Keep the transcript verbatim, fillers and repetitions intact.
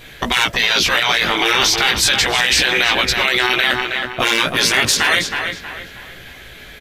about the Israeli-Hamas type situation, now what's going on there. Uh, is that straight?